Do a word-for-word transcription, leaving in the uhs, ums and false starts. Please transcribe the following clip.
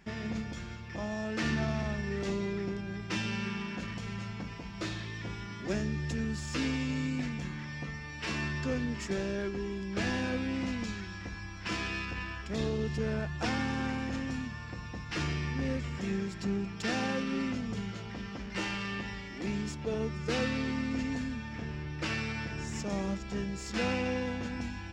all in a row. Went to see Contrary Mary, told her I refused to tarry. We spoke very soft and slow.